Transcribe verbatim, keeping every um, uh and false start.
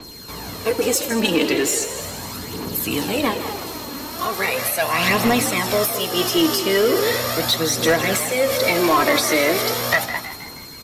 At least for me it is. See you later. Alright, so I have my sample C B T two, which was dry sieved and water sieved.